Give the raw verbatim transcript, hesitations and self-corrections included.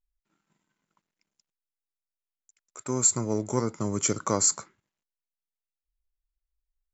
кто основал город новочеркасск